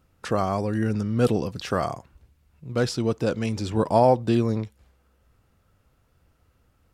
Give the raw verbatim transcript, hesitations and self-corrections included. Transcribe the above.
trial or you're in the middle of a trial. Basically what that means is we're all dealing